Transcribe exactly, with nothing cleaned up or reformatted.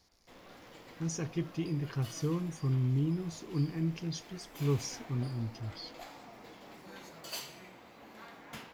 Was ergibt die Integration von minus unendlich bis plus unendlich?